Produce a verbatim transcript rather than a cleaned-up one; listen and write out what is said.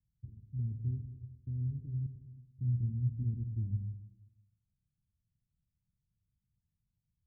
that is parent and containing chloroplast.